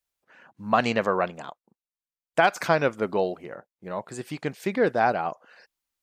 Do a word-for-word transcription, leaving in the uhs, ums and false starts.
money never running out. That's kind of the goal here, you know, because if you can figure that out,